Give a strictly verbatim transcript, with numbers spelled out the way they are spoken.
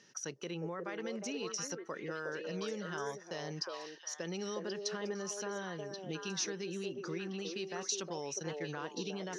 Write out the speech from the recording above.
like getting more vitamin D to support your immune health, and spending a little bit of time in the sun, making sure that you eat green leafy vegetables. And if you're not eating enough